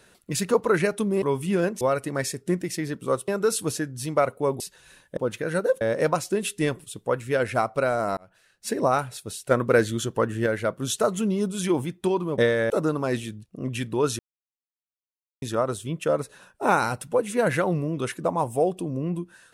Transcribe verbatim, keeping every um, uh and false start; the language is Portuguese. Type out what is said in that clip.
Esse aqui é o Projeto Mendas, eu ouvi antes, agora tem mais setenta e seis episódios. Mendas, se você desembarcou agora, é, podcast já deve, é, é bastante tempo, você pode viajar para, sei lá, se você está no Brasil, você pode viajar para os Estados Unidos e ouvir todo o meu... É, tá dando mais de, de doze horas, vinte horas. Ah, tu pode viajar o mundo, acho que dá uma volta ao mundo